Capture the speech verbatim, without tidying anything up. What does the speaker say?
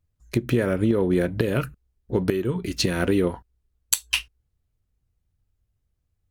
ki pyeraryo wiye adek obedo i ceng aryo.